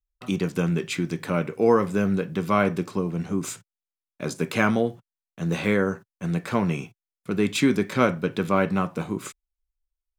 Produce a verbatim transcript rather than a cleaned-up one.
eat of them that chew the cud, or of them that divide the cloven hoof, as the camel, and the hare, and the coney, for they chew the cud, but divide not the hoof.